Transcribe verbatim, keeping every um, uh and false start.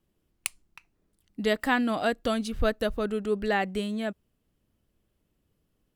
Ɖeka nɔ etɔ̃ dzi ƒe teƒeɖoɖo blaade nye